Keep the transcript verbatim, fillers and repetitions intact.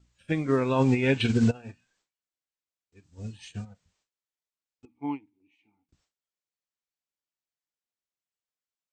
finger along the edge of the knife. It was sharp. The point was sharp.